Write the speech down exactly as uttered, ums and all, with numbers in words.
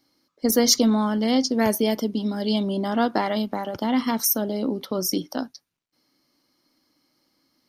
پزشک معالج وضعیت بیماری مینا را برای برادر هفت سالهی او توضیح داد.